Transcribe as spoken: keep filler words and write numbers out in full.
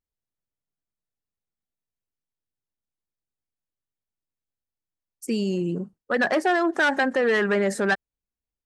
Sí, bueno, eso me gusta bastante del venezolano.